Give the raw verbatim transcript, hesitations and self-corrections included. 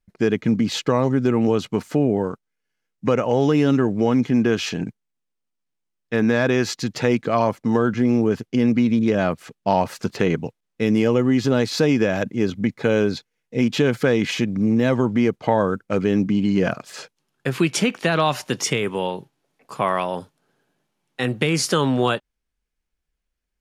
that it can be stronger than it was before, but only under one condition, and that is to take off merging with N B D F off the table. And the only reason I say that is because H F A should never be a part of N B D F. If we take that off the table, Carl, and based on what